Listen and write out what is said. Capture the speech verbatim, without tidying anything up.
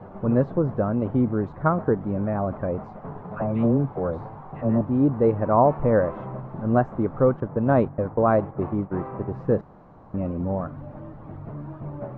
When this was done, the Hebrews conquered the Amalekites, lying in for it, and indeed they had all perished, unless the approach of the night had obliged the Hebrews to desist any more.